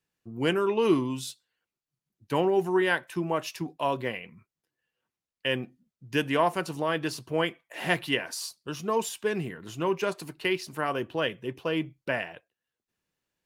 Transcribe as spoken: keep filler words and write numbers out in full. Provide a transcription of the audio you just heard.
win or lose, don't overreact too much to a game. And did the offensive line disappoint? Heck yes. There's no spin here. There's no justification for how they played. They played bad.